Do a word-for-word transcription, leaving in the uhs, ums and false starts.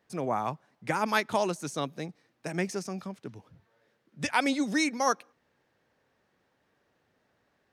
in a while, God might call us to something that makes us uncomfortable. I mean, you read Mark